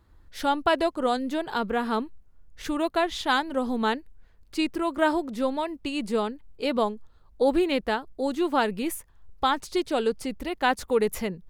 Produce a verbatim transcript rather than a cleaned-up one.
সম্পাদক রঞ্জন আব্রাহাম, সুরকার শান রহমান, চিত্রগ্রাহক জোমন টি. জন এবং অভিনেতা অজু ভার্গিস পাঁচটি চলচ্চিত্রে কাজ করেছেন।